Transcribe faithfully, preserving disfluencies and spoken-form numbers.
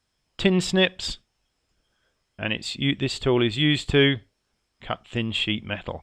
tin snips, and it's this tool is used to cut thin sheet metal.